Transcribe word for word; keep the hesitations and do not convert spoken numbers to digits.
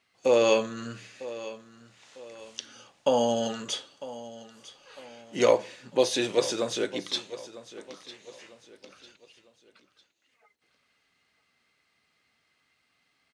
Ähm, und ja, was sie, was sie dann so ergibt.